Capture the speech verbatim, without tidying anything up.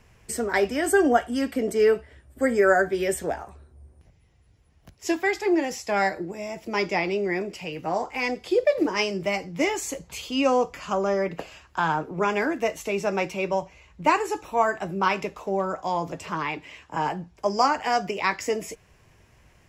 some ideas on what you can do for your R V as well. So first I'm going to start with my dining room table, and keep in mind that this teal colored uh, runner that stays on my table, that is a part of my decor all the time. Uh, a lot of the accents